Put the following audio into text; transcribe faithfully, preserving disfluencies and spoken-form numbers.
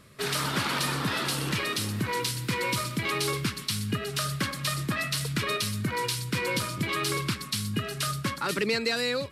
El primer en dir adéu